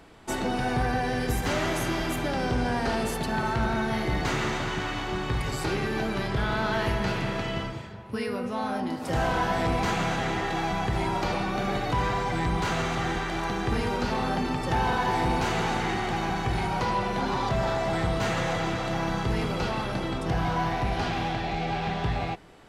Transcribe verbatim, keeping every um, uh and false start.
We were born to die. We were born to die. We were born to die.